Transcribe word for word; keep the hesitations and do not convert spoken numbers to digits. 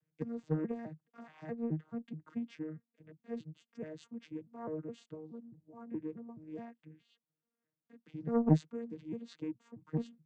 In the third act, a haggard, hunted creature in a peasant's dress which he had borrowed or stolen wandered in among the actors, and Peter whispered that he had escaped from prison.